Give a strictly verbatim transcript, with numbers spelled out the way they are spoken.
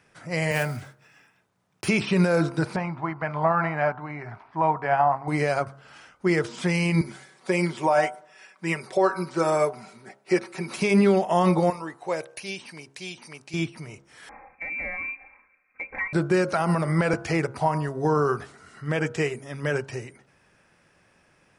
and teaching us the things we've been learning as we slow down. We have, we have seen things like the importance of his continual ongoing request, teach me, teach me, teach me. To this, I'm going to meditate upon your word. Meditate and meditate.